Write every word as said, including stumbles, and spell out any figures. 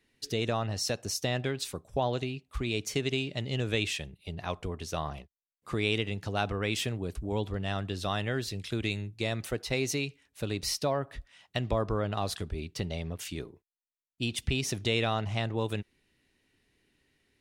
Dedan has set the standards for quality, creativity, and innovation in outdoor design. Created in collaboration with world-renowned designers including Gam Fratesi, Philippe Starck, and Barber and Osgerby, to name a few. Each piece of Dedan handwoven